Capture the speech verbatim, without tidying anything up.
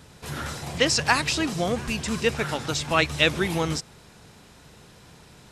This actually won't be too difficult despite everyone's